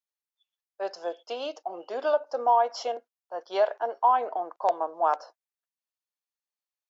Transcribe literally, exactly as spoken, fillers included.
It wurdt tiid om dúdlik te meitsjen dat hjir in ein oan komme moat.